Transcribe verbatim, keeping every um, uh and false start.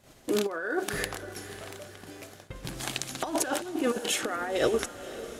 work. I'll definitely give it a try. It looks